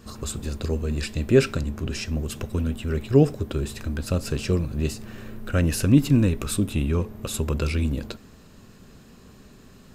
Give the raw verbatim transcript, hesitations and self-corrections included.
по сути, здоровая лишняя пешка, они в будущем могут спокойно уйти в рокировку, то есть компенсация черных здесь крайне сомнительная, и по сути ее особо даже и нет.